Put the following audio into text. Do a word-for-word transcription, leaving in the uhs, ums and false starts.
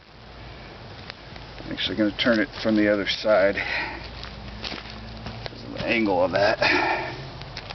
I'm actually going to turn it from the other side because of the angle of that.